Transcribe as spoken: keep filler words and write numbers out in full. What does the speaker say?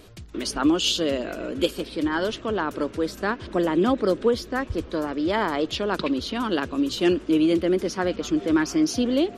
Estamos eh, decepcionados con la propuesta, con la no propuesta que todavía ha hecho la Comisión. La Comisión evidentemente sabe que es un tema sensible